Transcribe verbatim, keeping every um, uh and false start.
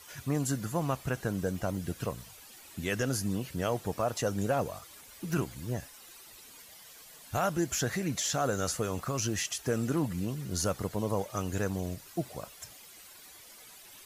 między dwoma pretendentami do tronu. Jeden z nich miał poparcie admirała, drugi nie. Aby przechylić szale na swoją korzyść, ten drugi zaproponował Angremu układ.